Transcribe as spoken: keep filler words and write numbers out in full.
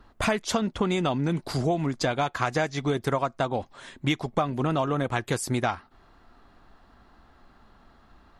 팔천 톤이 넘는 구호 물자가 가자 지구에 들어갔다고 미 국방부는 언론에 밝혔습니다.